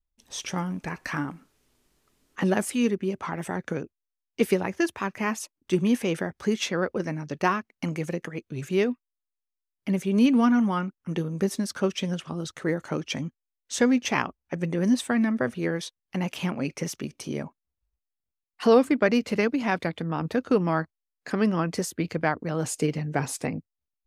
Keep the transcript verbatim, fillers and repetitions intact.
strong dot com. I'd love for you to be a part of our group. If you like this podcast, do me a favor, please share it with another doc and give it a great review. And if you need one-on-one, I'm doing business coaching as well as career coaching. So reach out. I've been doing this for a number of years, and I can't wait to speak to you. Hello, everybody. Today we have Doctor Mamta Kumar coming on to speak about real estate investing.